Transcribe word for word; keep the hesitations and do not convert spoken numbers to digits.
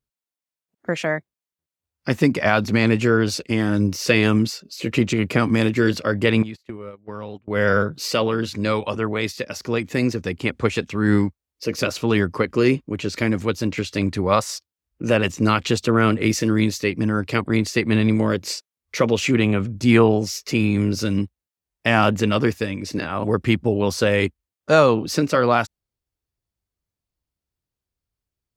For sure. I think ads managers and S A Ms, strategic account managers, are getting used to a world where sellers know other ways to escalate things if they can't push it through successfully or quickly, which is kind of what's interesting to us, that it's not just around A S I N reinstatement or account reinstatement anymore. It's troubleshooting of deals, teams, and ads and other things now, where people will say, oh, since our last